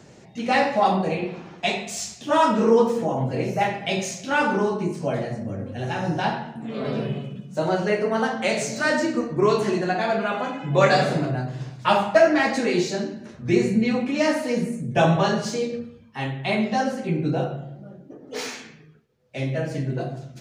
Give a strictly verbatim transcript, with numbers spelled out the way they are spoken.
ती काय फॉर्म करेल, एक्स्ट्रा ग्रोथ फॉर्म करेल. That extra growth is called as bird. त्याला काय म्हणतात समजलंय तुम्हाला? एक्स्ट्रा जी ग्रोथ झाली त्याला काय म्हणणार आपण? बर्ड असं म्हणणार. After maturation this nucleus is double shape and enters into the enters into the